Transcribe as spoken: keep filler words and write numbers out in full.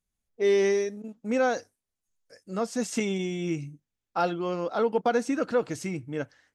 Eh, mira, no sé si algo, algo parecido, creo que sí. Mira,